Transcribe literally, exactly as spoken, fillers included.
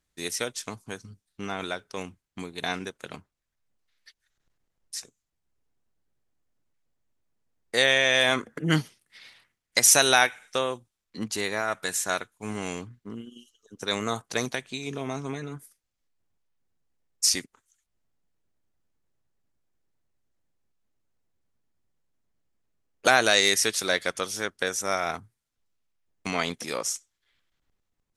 dieciocho es una lacto muy grande, pero sí. Eh, esa lacto llega a pesar como mm, entre unos treinta kilos más o menos. Sí, la, la de dieciocho, la de catorce pesa como veintidós.